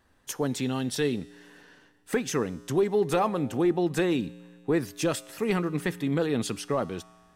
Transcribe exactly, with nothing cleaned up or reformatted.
twenty nineteen. Featuring Dweeble Dum and Dweeble D. With just three hundred fifty million subscribers,